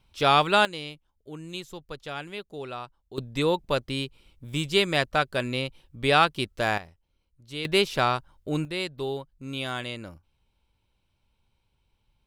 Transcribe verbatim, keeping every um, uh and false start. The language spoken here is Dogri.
चावला ने उन्नी सौ पचानुएं कोला उद्योगपति विजय मेहता कन्नै ब्याह् कीता ऐ, जेह्‌दे शा उं'दे दो ञ्याणे न।